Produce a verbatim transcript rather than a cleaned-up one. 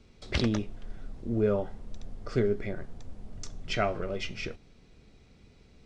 P will clear the parent-child relationship.